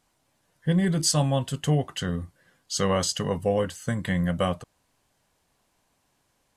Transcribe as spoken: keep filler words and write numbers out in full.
He needed someone to talk to, so as to avoid thinking about the